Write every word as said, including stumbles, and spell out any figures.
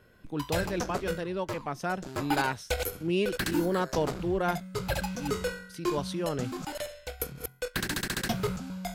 Agricultores del patio han tenido que pasar las mil y una torturas y situaciones